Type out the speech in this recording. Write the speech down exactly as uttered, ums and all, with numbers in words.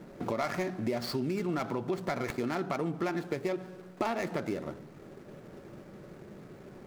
coraje de asumir una propuesta regional para un plan especial para esta tierra.